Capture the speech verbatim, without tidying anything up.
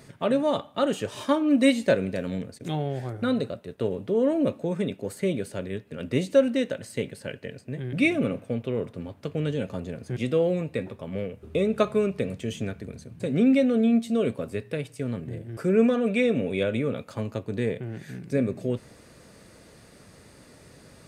あれはある種反デジタルみたいなものなんですよ。はいはい、なんでかっていうとドローンがこういうふうにこう制御されるっていうのはデジタルデータで制御されてるんですね。うん、ゲームのコントロールと全く同じような感じなんですよ。自動運転とかも遠隔運転が中心になってくるんですよ。人間の認知能力は絶対必要なんで、うん、車のゲームをやるような感覚で全部こう